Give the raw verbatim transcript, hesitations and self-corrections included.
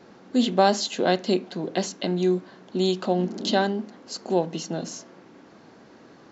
which bus should I take to S M U Lee Kong Chian School of Business